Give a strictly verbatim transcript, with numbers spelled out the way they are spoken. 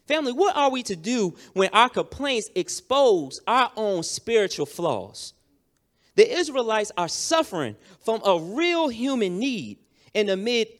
Family, what are we to do when our complaints expose our own spiritual flaws? The Israelites are suffering from a real human need in the midst